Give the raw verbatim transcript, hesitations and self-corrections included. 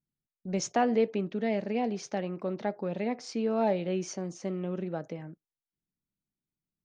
Bestalde, pintura errealistaren kontrako erreakzioa ere izan zen neurri batean.